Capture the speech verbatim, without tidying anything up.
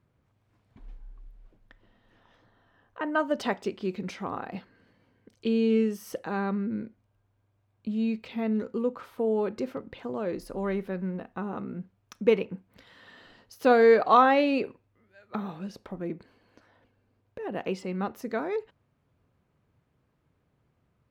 Another tactic you can try is um, you can look for different pillows or even um, bedding. So I, oh, it was probably about eighteen months ago.